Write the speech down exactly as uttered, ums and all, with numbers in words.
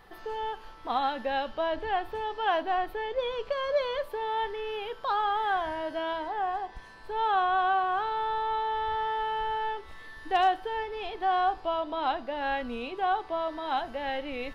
మగ పద స పద సరి గరి స ని పద సా దస ని ద ప మగ ని ద ప మగరి